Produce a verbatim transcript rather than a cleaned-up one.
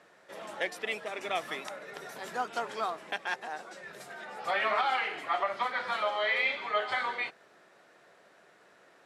Extreme car graphic. El doctor Claw. Senyor Javi, la persona sa lo vehículo, echa lo mismo.